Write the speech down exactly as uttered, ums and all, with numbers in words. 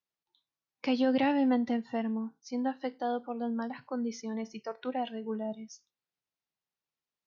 Cayó gravemente enfermo, siendo afectado por las malas condiciones y torturas regulares.